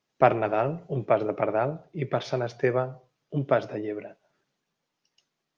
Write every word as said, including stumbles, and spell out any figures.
Per Nadal, un pas de pardal, i per Sant Esteve, un pas de llebre.